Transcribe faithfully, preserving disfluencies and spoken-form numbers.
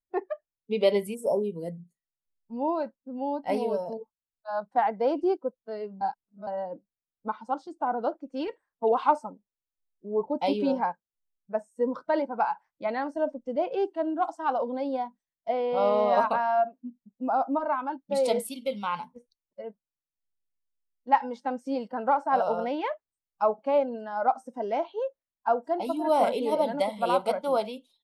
بيبقى لذيذ أوي بجد. موت، موت، موت. أيوه. وفي إعدادي كنت ب ب ما حصلش استعراضات كتير، هو حصل وكنت أيوه. فيها، بس مختلفة بقى، يعني أنا مثلًا في ابتدائي كان رقص على أغنية آآ آه. ع م مرّة عملت مش تمثيل بالمعنى. آآ لأ مش تمثيل، كان رقص آه، على آه. أغنية أو كان رقص فلاحي أو كان فقرة أيوه، إيه كاراتيه، لإن الهبل أنا ده! كنت هي بالعب بجد كاراتيه. هو ليه